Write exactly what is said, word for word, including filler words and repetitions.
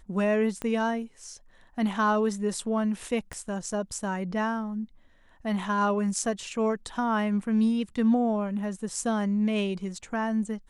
Where is the ice? And how is this one fixed thus upside down? And how in such short time from eve to morn has the sun made his transit?